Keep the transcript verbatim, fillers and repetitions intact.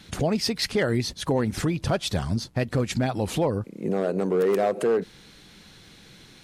twenty-six carries, scoring three touchdowns. Head coach Matt LaFleur. You know that number eight out there?